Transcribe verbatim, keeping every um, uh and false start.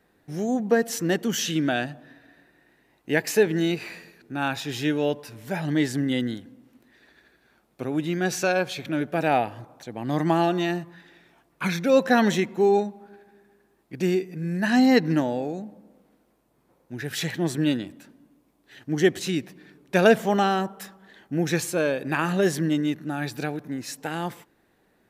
Vůbec netušíme, jak se v nich náš život velmi změní. Probudíme se, všechno vypadá třeba normálně, až do okamžiku, kdy najednou může všechno změnit. Může přijít telefonát, může se náhle změnit náš zdravotní stav,